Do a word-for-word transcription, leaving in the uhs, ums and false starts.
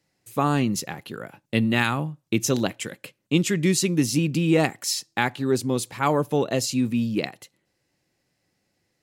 Defines Acura, and now it's electric. Introducing the Z D X, Acura's most powerful S U V yet.